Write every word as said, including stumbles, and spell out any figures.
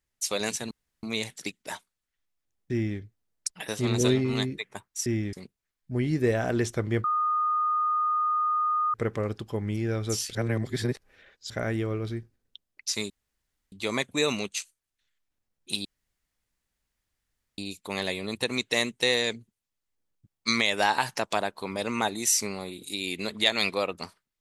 Suelen ser muy estrictas. Sí, Esas y suelen ser muy muy, estrictas. sí, Sí. muy ideales también preparar tu comida, o sea, Sí. digamos que se calle o algo así. Sí. Yo me cuido mucho y, y con el ayuno intermitente me da hasta para comer malísimo y, y no- ya no engordo.